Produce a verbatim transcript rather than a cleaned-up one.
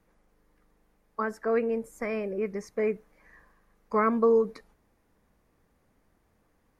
was going insane. He displayed grumbled